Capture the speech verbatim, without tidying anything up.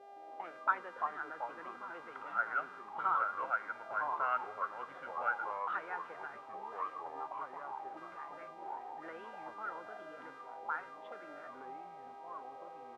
拜在太陽有時嗰啲佢哋嘅。係咯，通常都係咁啊，拜山攞啲雪過嚟。係啊，其實係好危險嘅。係啊，點解咧？你如果攞咗啲嘢，你擺出邊嘅。